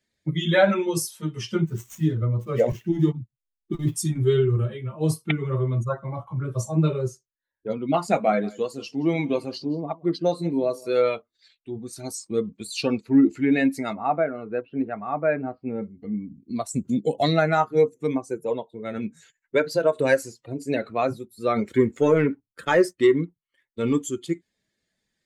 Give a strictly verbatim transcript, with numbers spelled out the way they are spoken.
wie lernen muss für ein bestimmtes Ziel. Wenn man zum Beispiel ja. ein Studium durchziehen will oder irgendeine Ausbildung oder wenn man sagt, man macht komplett was anderes. Ja, und du machst ja beides. Du hast das Studium, du hast das Studium abgeschlossen, du hast, äh, du bist, hast, bist schon Freelancing am Arbeiten oder selbstständig am Arbeiten, hast eine, machst eine Online-Nachhilfe, machst jetzt auch noch sogar eine Website auf. Du heißt, das kannst du ja quasi sozusagen für den vollen Kreis geben. Dann nutzt du TikTok